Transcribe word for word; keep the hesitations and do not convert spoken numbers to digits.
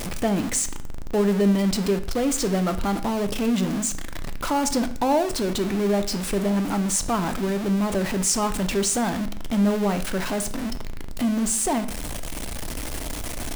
thanks, ordered the men to give place to them upon all occasions, caused an altar to be erected for them on the spot where the mother had softened her son, and the wife her husband, and the sect